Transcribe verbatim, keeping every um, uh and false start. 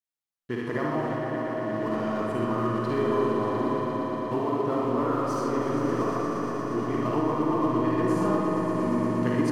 في التجمع وفي المريوطية برضه موجودة. هو أنت مجرد بس هي في انطلاق، وبيبقى هو نوع من الحصة من تجهيز